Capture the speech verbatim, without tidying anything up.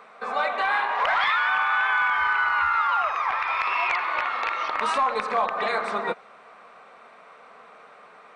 Like that? This song is called Dance with the